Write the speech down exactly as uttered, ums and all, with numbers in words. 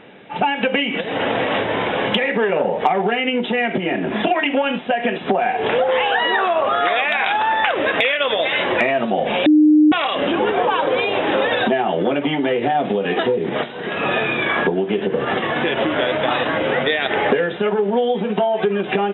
Time to beat. Gabriel, our reigning champion, forty-one seconds flat. Yeah. Animal. Animal. Now, one of you may have what it takes, but we'll get to that. Yeah. There are several rules involved in this contest.